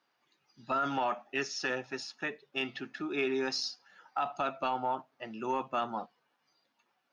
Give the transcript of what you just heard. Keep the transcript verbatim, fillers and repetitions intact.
Vermont itself is split into two areas: Upper Vermont and Lower Vermont.